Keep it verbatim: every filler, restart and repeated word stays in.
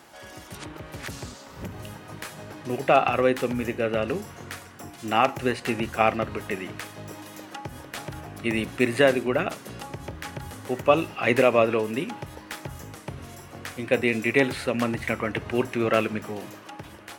నూట అరవై తొమ్మిది గజాలు నార్త్ వెస్ట్, ఇది కార్నర్ బిట్. ఇది ఇది పిర్జాదిగూడ, ఉప్పల్, హైదరాబాద్లో ఉంది. ఇంకా దీని డీటెయిల్స్ సంబంధించినటువంటి పూర్తి వివరాలు మీకు